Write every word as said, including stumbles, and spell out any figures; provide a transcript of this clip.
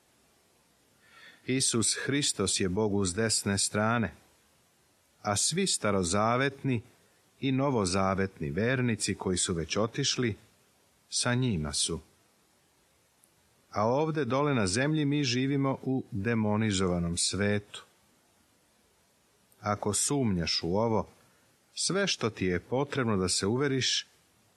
Isus Hristos je Bogu s desne strane, a svi starozavetni i novozavetni vernici koji su već otišli, sa njima su. A ovde dole na zemlji mi živimo u demonizovanom svetu. Ako sumnjaš u ovo, sve što ti je potrebno da se uveriš